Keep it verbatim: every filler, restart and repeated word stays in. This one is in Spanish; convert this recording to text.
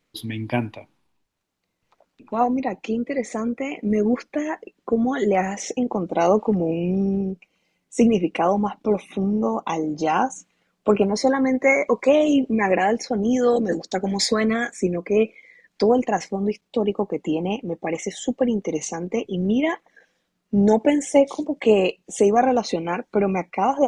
Pues me encanta. Wow, mira, qué interesante. Me gusta cómo le has encontrado como un significado más profundo al jazz, porque no solamente, ok, me agrada el sonido, me gusta cómo suena, sino que todo el trasfondo histórico que tiene me parece súper interesante. Y mira, no pensé como que se iba a relacionar, pero me acabas de